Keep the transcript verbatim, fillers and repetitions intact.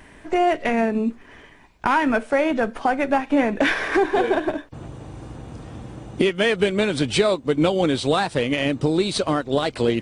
it and I'm afraid to plug it back in. It may have been meant as a joke, but no one is laughing, and police aren't likely